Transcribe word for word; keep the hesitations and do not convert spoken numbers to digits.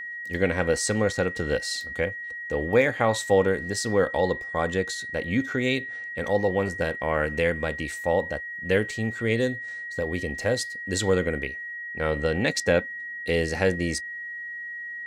you're going to have a similar setup to this, okay? The warehouse folder, this is where all the projects that you create and all the ones that are there by default that their team created so that we can test, this is where they're going to be. Now, the next step is has these